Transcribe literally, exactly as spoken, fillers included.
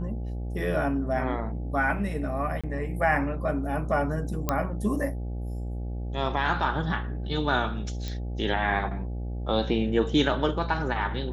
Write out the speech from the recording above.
đấy. Chứ còn vàng à. khoán thì nó anh thấy vàng nó còn an toàn hơn chứng khoán một chút đấy. À, vàng an toàn hơn hẳn, nhưng mà chỉ là ờ, thì nhiều khi nó vẫn có tăng giảm, nhưng